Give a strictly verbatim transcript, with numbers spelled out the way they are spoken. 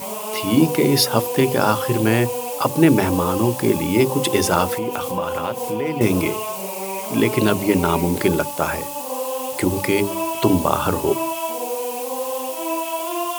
ठीक है, इस हफ्ते के आखिर में अपने मेहमानों के लिए कुछ इजाफी अखबारात ले लेंगे, लेकिन अब ये नामुमकिन लगता है क्योंकि तुम बाहर हो।